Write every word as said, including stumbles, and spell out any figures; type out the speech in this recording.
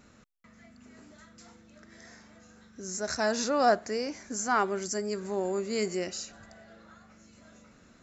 захожу а ты замуж за него увидишь